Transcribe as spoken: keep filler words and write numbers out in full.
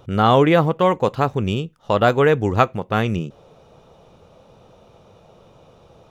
নাৱৰীয়াহঁতৰ কথা শুনি সদাগৰে বুঢ়াক মতাই নি